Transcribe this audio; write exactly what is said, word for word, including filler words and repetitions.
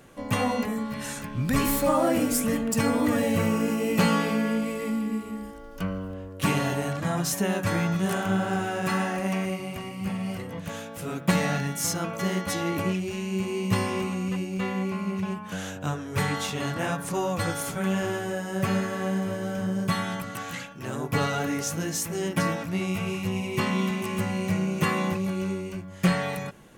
Before you slipped away, getting lost every night, forgetting something to eat. I'm reaching out for a friend, nobody's listening to me.